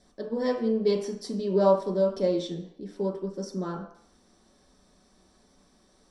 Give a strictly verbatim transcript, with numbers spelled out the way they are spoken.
It would have been better to be well for the occasion, he thought with a smile.